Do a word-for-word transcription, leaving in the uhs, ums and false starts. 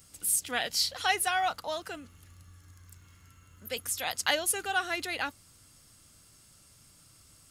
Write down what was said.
Stretch. Hi, Zarok. Welcome. Big stretch. I also got a hydrate after.